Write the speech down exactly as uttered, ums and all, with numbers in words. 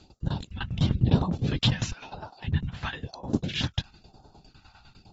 hat man neben der Hauptverkehrshalle einen Wall aufgeschüttet.